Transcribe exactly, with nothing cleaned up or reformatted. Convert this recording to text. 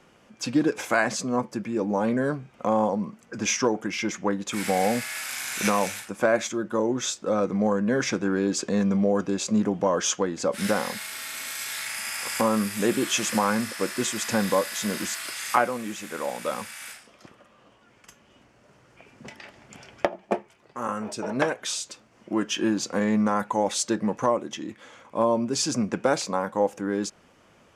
To get it fast enough to be a liner, um, the stroke is just way too long. You know, the faster it goes, uh, the more inertia there is, and the more this needle bar sways up and down. Um, maybe it's just mine, but this was ten bucks, and it was, I don't use it at all now. On to the next, which is a knockoff Stigma Prodigy. Um, this isn't the best knockoff there is.